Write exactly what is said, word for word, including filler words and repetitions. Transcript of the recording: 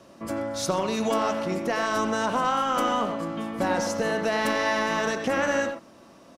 Slowly walking down the hall, faster than a cannon.